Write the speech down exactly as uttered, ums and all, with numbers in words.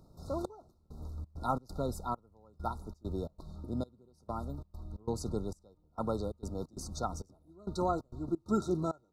So what? Out of this place, out of the void, back to T V A. We may be good at surviving, but we're also good at escaping. And wait, it gives me a decent chance, isn't it? You won't die then, you'll be brutally murdered.